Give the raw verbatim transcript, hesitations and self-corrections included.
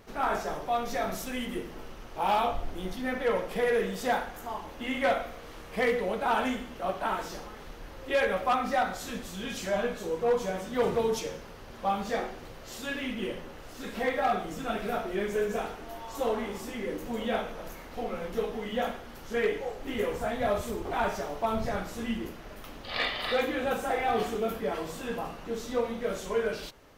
大小方向示意点。好，你今天被我 K 了一下。第一个 K 多大力，要大小。第二个方向是直拳还是左勾拳还是右勾拳？方向施力点是 K 到你身上，K 到别人身上，受力施力点不一样，痛的人就不一样。所以力有三要素：大小、方向、施力点。根据这三要素的表示法，就是用一个所谓的